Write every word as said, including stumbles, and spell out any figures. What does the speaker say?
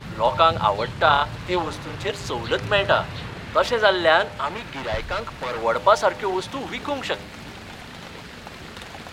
लोकांक आवडटा ते वस्तूंचेर सवलत मेळटा, तशें जाल्ल्यान आमी गिरायकांक परवडपा सारक्यो वस्तू विकूंक शकतात.